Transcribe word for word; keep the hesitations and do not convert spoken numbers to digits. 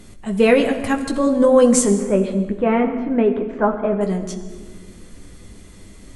A very uncomfortable gnawing sensation began to make itself evident.